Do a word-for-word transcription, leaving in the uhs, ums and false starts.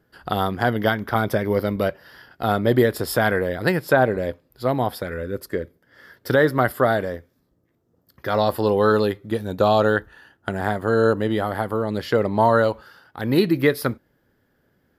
Um, haven't gotten in contact with him, but uh, maybe it's a Saturday. I think it's Saturday, so I'm off Saturday. That's good. Today's my Friday. Got off a little early, getting the daughter, and I have her. Maybe I'll have her on the show tomorrow. I need to get some...